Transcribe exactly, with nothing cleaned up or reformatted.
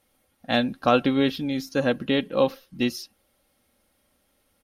And cultivation is the habitat of this.